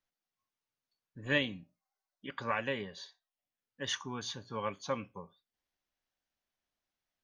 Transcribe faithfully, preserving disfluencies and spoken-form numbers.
Dayen, yeqḍeɛ layas, acku ass-a tuɣal d tameṭṭut.